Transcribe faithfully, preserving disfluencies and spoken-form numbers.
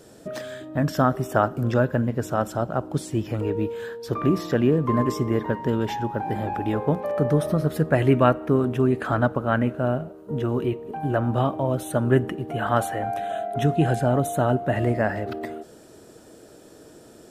And साथ ही साथ enjoy करने के साथ साथ आप कुछ सीखेंगे भी। सो प्लीज़ चलिए बिना किसी देर करते हुए शुरू करते हैं वीडियो को। तो दोस्तों सबसे पहली बात तो जो ये खाना पकाने का जो एक लंबा और समृद्ध इतिहास है जो कि हज़ारों साल पहले का है,